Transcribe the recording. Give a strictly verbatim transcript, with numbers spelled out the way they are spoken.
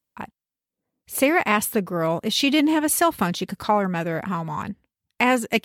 Sarah asked the girl if she didn't have a cell phone she could call her mother at home on. As a